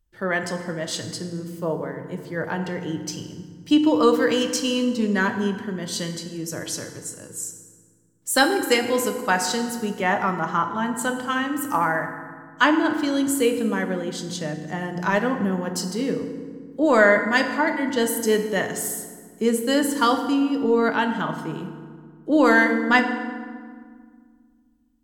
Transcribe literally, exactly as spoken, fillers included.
parental permission to move forward if you're under eighteen. People over eighteen do not need permission to use our services. Some examples of questions we get on the hotline sometimes are, I'm not feeling safe in my relationship and I don't know what to do. Or, my partner just did this. Is this healthy or unhealthy? Or, my